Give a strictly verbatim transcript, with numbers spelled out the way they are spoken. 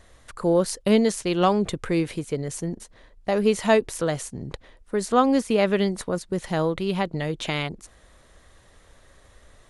of course, earnestly longed to prove his innocence, though his hopes lessened, for as long as the evidence was withheld he had no chance.